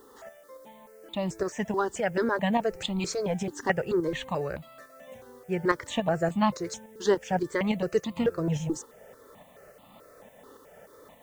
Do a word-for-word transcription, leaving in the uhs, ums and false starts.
Często sytuacja wymaga nawet przeniesienia dziecka do innej szkoły. Jednak trzeba zaznaczyć, że prawica nie dotyczy tylko Nizims.